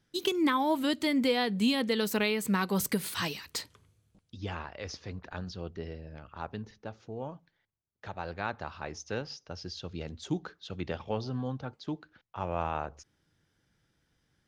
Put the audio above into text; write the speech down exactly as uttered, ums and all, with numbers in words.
Wie genau wird denn der Dia de los Reyes Magos gefeiert? Ja, es fängt an so der Abend davor. Cabalgata heißt es. Das ist so wie ein Zug, so wie der Rosenmontagszug. Aber